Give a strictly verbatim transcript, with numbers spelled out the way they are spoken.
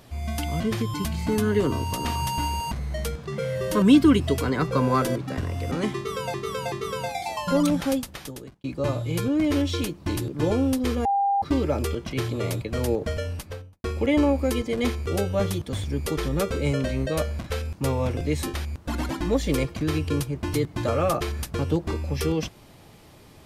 あれで適正な量なのかな。まあ、緑とかね、赤もあるみたいなんやけどね。ここに入った液が エルエルシー っていうロングライフクーラントっていう液なんやけど、これのおかげでね、オーバーヒートすることなくエンジンが回るです。もしね、急激に減ってったら、まあ、どっか故障して